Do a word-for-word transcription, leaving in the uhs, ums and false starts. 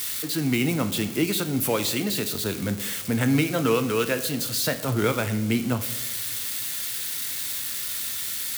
altid en mening om ting. Ikke sådan for at iscenesætte sig selv, men, men han mener noget om noget. Det er altid interessant at høre, hvad han mener.